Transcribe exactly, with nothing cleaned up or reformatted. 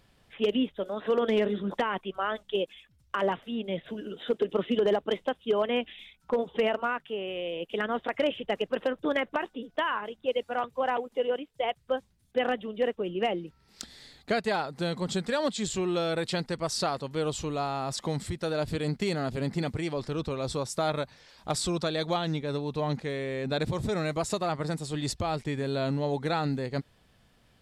si è visto non solo nei risultati ma anche alla fine sul, sotto il profilo della prestazione, conferma che, che la nostra crescita, che per fortuna è partita, richiede però ancora ulteriori step per raggiungere quei livelli. Katia, concentriamoci sul recente passato, ovvero sulla sconfitta della Fiorentina, una Fiorentina priva oltretutto della sua star assoluta Lia Guagni, che ha dovuto anche dare forfait. Non è bastata la presenza sugli spalti del nuovo grande campione